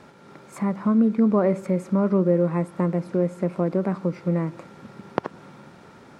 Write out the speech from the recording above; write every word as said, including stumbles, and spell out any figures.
صدها میلیون با استثمار روبرو هستند و سوءاستفاده و خشونت.